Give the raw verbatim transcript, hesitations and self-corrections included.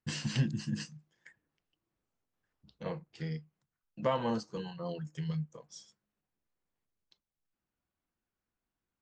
Ok, vámonos con una última entonces.